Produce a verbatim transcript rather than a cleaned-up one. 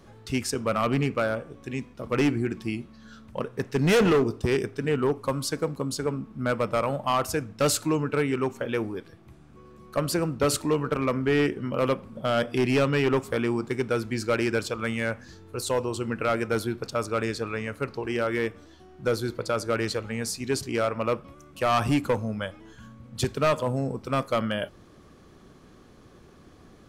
ठीक से बना भी नहीं पाया, इतनी तगड़ी भीड़ थी और इतने लोग थे, इतने लोग कम से कम कम से कम मैं बता रहा हूँ आठ से दस किलोमीटर ये लोग फैले हुए थे। कम से कम दस किलोमीटर लंबे मतलब एरिया में ये लोग फैले हुए थे कि दस बीस गाड़ी इधर चल रही हैं, फिर सौ दो सौ मीटर आगे दस बीस पचास गाड़ियाँ चल रही हैं, फिर थोड़ी आगे दस बीस पचास गाड़ियाँ चल रही हैं। सीरियसली यार मतलब क्या ही कहूँ मैं, जितना कहूँ उतना कम है।